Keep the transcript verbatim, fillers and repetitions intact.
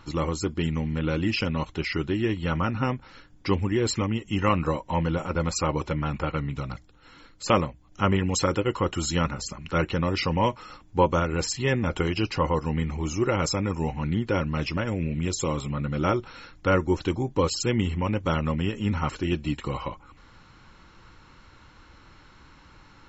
از لحاظ بین‌المللی شناخته شده یمن هم جمهوری اسلامی ایران را عامل عدم ثبات منطقه می‌داند. سلام، امیر مصدق کاتوزیان هستم. در کنار شما با بررسی نتایج چهارمین حضور حسن روحانی در مجمع عمومی سازمان ملل در گفتگو با سه میهمان برنامه این هفته دیدگاه‌ها.